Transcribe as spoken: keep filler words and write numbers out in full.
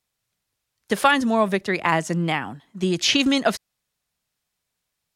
defines moral victory as a noun, the achievement of